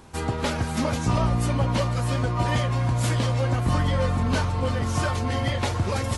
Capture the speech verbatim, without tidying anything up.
Much love to my brothers in the pen. See you when I free it, not when they shove me in. Like